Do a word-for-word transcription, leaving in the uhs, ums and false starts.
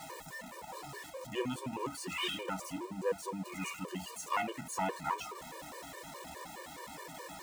Wir müssen berücksichtigen, dass die Umsetzung dieses Berichts einige Zeit in Anspruch nimmt.